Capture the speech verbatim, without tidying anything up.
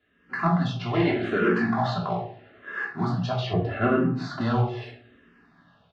Countless dreams that looked impossible. It wasn't just your talent, skill.